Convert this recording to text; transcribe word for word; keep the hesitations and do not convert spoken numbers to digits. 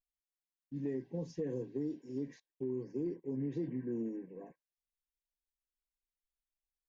Il est conservé et exposé au musée du Louvre.